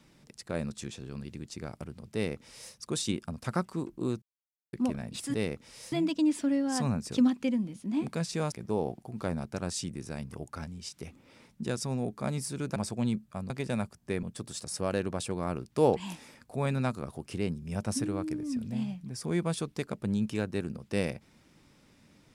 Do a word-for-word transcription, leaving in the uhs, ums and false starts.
地下への駐車場の入り口があるので少しあの高くいけないので必然的にそれは決まってるんですね。昔はけど今回の新しいデザインで丘にしてじゃあその丘にする、まあ、そこにあのだけじゃなくてもうちょっとした座れる場所があると、ええ、公園の中がこう綺麗に見渡せるわけですよね。でそういう場所ってやっぱ人気が出るので